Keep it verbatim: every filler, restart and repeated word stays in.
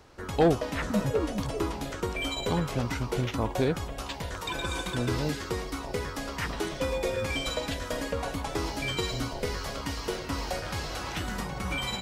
Oh! Und wir haben schon fünf V P.